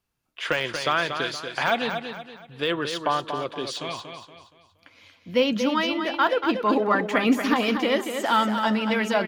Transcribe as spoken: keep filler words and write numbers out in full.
trained scientists, how did they respond to what they saw? They joined other people who weren't trained scientists. Um, I mean, there's a